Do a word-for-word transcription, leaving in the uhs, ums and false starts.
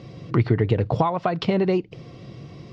Recruiter, get a qualified candidate